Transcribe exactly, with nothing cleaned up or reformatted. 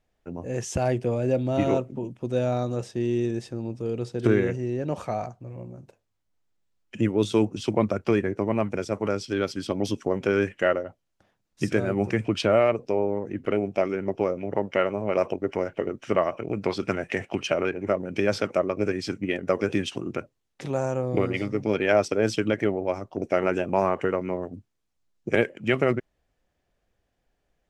¿no? Exacto, va a llamar Tipo, pu- puteando así, diciendo un montón de sí. groserías y enojada normalmente. Tipo su, su contacto directo con la empresa, por decir así, somos su fuente de descarga. Y tenemos que Exacto. escuchar todo y preguntarle, no podemos rompernos, ¿verdad? Porque puedes perder tu trabajo. Entonces tenés que escuchar directamente y aceptar lo que te dice el cliente o que te insulte. Lo Claro, único que es- podrías hacer es decirle que vos vas a cortar la llamada, pero no. Eh, yo creo